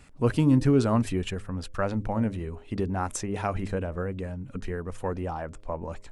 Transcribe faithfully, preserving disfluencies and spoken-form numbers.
Looking into his own future from his present point of view, he did not see how he could ever again appear before the eye of the public.